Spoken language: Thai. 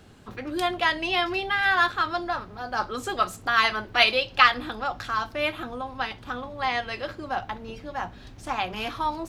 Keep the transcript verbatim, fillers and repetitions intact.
เป็นเพื่อนกันเนี่ยไม่น่าละค่ะมันแบบแบบรู้สึกแบบสไตล์มันไปได้กันทั้งแบบคาเฟ่ทั้งโรงแรมทั้งโรงแรมเลยก็คือแบบอันนี้คือแบบแสงในห้อง